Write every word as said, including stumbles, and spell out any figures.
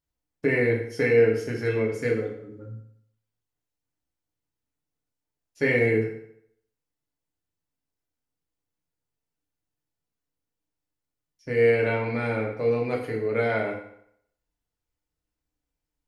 Sí, sí, sí, sí, lo, sí, lo entiendo. Sí, sí, era una, toda una figura.